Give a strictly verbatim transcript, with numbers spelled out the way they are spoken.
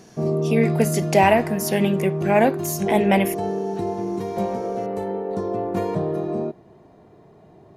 He requested data concerning their products and manufacturing.